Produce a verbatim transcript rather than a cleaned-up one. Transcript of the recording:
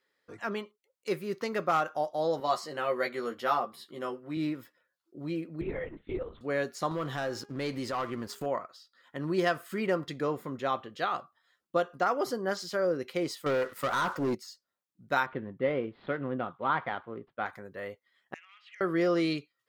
Like, I mean, if you think about all, all of us in our regular jobs, you know, we've we we are in fields where someone has made these arguments for us, and we have freedom to go from job to job. But that wasn't necessarily the case for, for athletes back in the day, certainly not black athletes back in the day. And Oscar really